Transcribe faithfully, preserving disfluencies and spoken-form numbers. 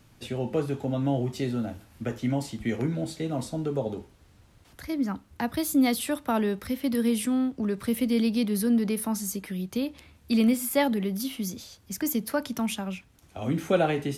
au poste de commandement routier zonal, bâtiment situé rue Moncelet dans le centre de Bordeaux. Très bien. Après signature par le préfet de région ou le préfet délégué de zone de défense et sécurité, il est nécessaire de le diffuser. Est-ce que c'est toi qui t'en charges ? Alors une fois l'arrêté